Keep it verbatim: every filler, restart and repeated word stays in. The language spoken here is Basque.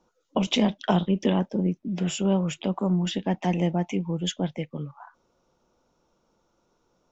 Hortxe argitaratu duzue gustuko musika talde bati buruzko artikulua.